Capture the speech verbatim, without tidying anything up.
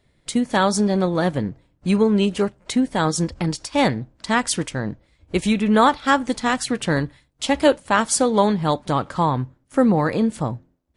two thousand eleven, you will need your two thousand ten tax return. If you do not have the tax return, check out FAFSA loan help dot com for more info.